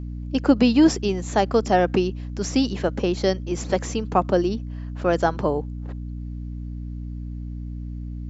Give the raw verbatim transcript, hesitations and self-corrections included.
It could be used in psychotherapy to see if a patient is flexing properly, for example.